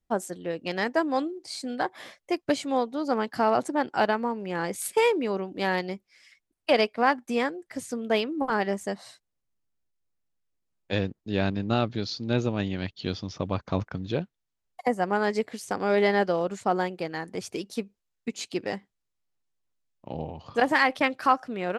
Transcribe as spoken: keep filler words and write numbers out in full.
hazırlıyor genelde ama onun dışında tek başıma olduğu zaman kahvaltı ben aramam ya. Sevmiyorum yani. Gerek var diyen kısımdayım maalesef. E, yani ne yapıyorsun? Ne zaman yemek yiyorsun sabah kalkınca? Ne zaman acıkırsam öğlene doğru falan genelde işte iki üç gibi. Oh. Zaten erken kalkmıyorum.